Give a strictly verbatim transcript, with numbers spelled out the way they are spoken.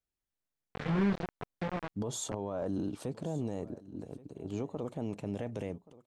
بص، هو الفكرة ان ال- ال- الجوكر ده كان كان راب راب.